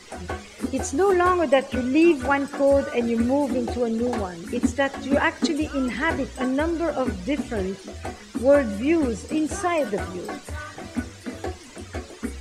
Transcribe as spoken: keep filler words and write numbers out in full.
It's no longer that you leave one code and you move into a new one. It's that you actually inhabit a number of different worldviews inside of you.